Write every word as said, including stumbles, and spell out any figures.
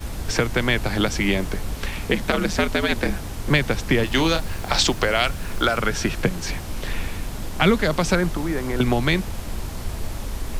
Hacerte metas es la siguiente. Establecerte metas, metas te ayuda a superar la resistencia. Algo que va a pasar en tu vida en el momento